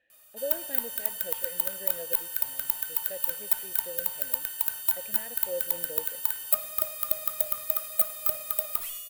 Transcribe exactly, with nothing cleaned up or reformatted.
Although I find a sad pleasure in lingering over these times, with such a history still impending, I cannot afford the indulgence.